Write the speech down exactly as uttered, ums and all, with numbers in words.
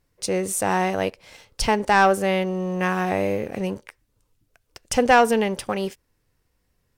which is uh, like ten thousand, uh, I think ten thousand twenty